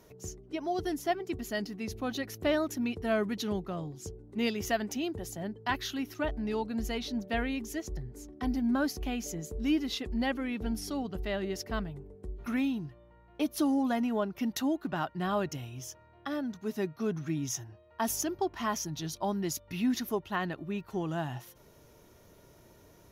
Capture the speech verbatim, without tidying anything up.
Yet more than seventy percent of these projects fail to meet their original goals. Nearly seventeen percent actually threaten the organization's very existence. And in most cases, leadership never even saw the failures coming. Green. It's all anyone can talk about nowadays, and with a good reason. As simple passengers on this beautiful planet we call Earth,